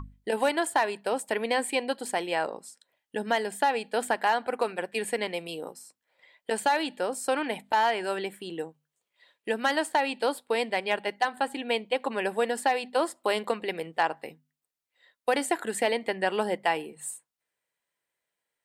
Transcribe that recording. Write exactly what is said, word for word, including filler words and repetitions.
Los buenos hábitos terminan siendo tus aliados. Los malos hábitos acaban por convertirse en enemigos. Los hábitos son una espada de doble filo. Los malos hábitos pueden dañarte tan fácilmente como los buenos hábitos pueden complementarte. Por eso es crucial entender los detalles.